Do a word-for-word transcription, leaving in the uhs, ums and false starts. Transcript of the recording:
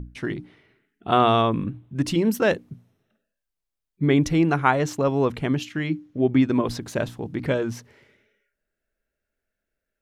tree. Um, the teams that maintain the highest level of chemistry will be the most successful because